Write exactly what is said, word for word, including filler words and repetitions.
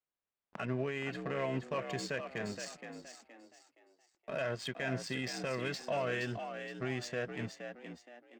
and wait for around thirty seconds. As you can see, service oil reset in